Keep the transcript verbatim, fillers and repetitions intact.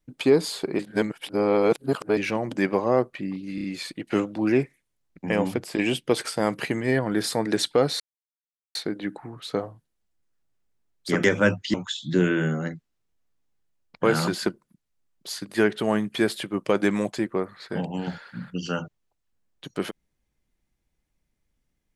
Une pièce et même euh, des jambes, des bras, puis ils, ils peuvent bouger. Et en Mhm. fait, c'est juste parce que c'est imprimé en laissant de l'espace. C'est du coup ça, Il ça n'y a bouge. pas de pied donc, de... ouais. Ouais, Ah, c'est c'est c'est directement une pièce. Tu peux pas démonter quoi. C'est mhm. C'est ça. tu peux